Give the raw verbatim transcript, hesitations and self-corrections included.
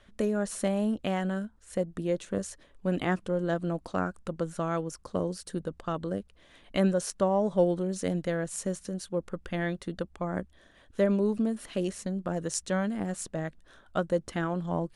"They are saying, Anna," said Beatrice, when after eleven o'clock the bazaar was closed to the public, and the stall holders and their assistants were preparing to depart, their movements hastened by the stern aspect of the town hall